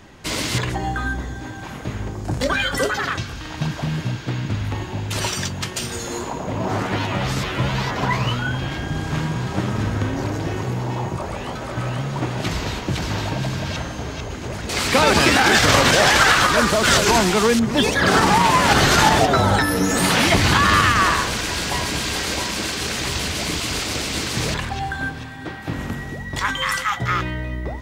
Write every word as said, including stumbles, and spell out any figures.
Skyman is stronger in this one.